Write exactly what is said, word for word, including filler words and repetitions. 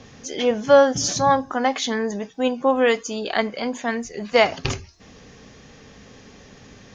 It revealed strong connections between poverty and infant death.